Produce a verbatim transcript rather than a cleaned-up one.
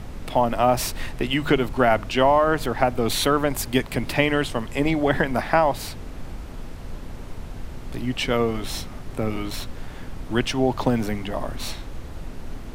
upon us that you could have grabbed jars or had those servants get containers from anywhere in the house. That you chose those ritual cleansing jars.